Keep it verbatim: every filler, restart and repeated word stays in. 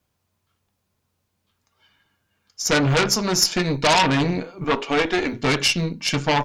Sein hölzernes Finn Darling wird heute im deutschen Schiffahrtsmuseum